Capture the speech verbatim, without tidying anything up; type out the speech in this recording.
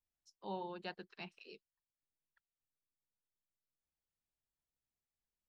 o ya te tenés que ir.